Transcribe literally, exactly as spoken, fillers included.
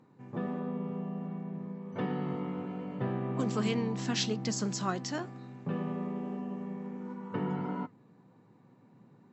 Und wohin verschlägt es uns heute?